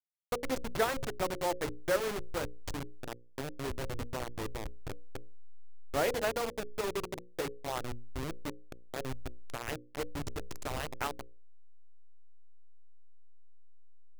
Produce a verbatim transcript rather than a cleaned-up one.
John could come across a very impressive right? And I know there's still a little bit of fake line to it, but sign, what we set aside, how